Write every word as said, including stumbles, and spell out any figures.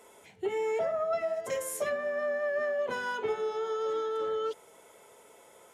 Les loups étaient sur